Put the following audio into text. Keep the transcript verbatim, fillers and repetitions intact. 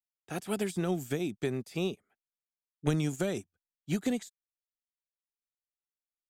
That's why there's no vape in Team. When you vape, you can ex-